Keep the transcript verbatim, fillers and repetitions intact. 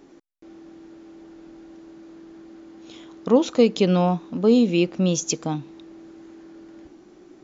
русское кино боевик мистика